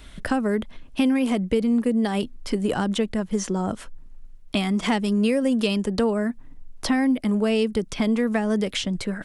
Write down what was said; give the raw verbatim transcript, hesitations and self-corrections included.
Recovered, Henry had bidden good night to the object of his love, and, having nearly gained the door, turned and waved a tender valediction to her.